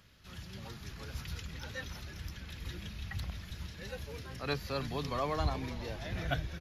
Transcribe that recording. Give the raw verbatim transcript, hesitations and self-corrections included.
अरे सर बहुत बड़ा बड़ा नाम लिख दिया।